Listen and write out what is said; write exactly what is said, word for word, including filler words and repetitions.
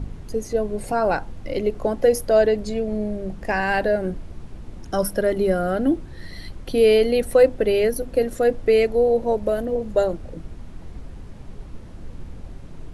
Não sei se já ouviu falar. Ele conta a história de um cara australiano que ele foi preso, que ele foi pego roubando o banco.